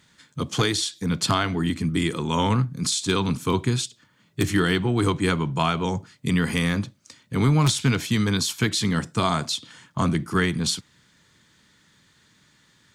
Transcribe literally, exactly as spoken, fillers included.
a place in a time where you can be alone and still and focused. If you're able, we hope you have a Bible in your hand. And we want to spend a few minutes fixing our thoughts on the greatness of